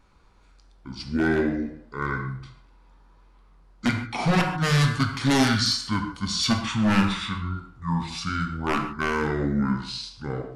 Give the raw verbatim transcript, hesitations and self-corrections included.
as well, and it could be the case that the situation you're seeing right now is not